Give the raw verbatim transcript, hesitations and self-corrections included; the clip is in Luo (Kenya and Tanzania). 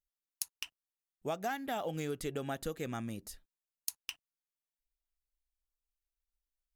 Waganda ong'eyo tedo matoke mamit.